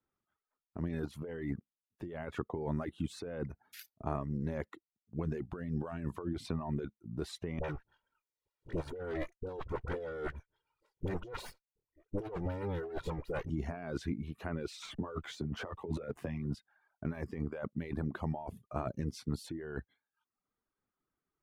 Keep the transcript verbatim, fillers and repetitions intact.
I mean, it's very theatrical. And like you said, um, Nick, when they bring Ryan Ferguson on the, the stand, he's very ill prepared. And just little mannerisms that he has, he, he kind of smirks and chuckles at things. And I think that made him come off uh, insincere.